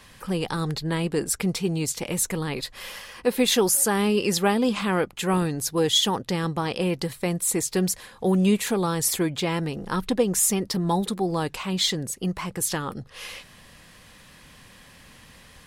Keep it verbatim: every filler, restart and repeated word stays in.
Armed neighbours continues to escalate. Officials say Israeli Harop drones were shot down by air defence systems or neutralised through jamming after being sent to multiple locations in Pakistan.